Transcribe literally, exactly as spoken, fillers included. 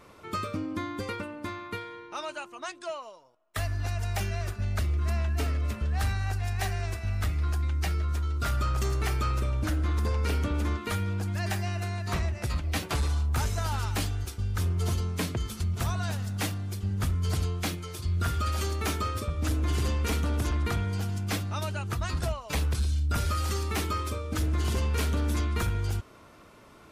Vamos a flamenco.